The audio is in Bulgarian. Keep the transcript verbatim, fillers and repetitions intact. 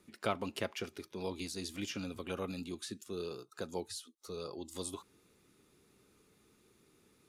carbon capture технологии за извличане на въглероден диоксид, така двуокис от, от въздух.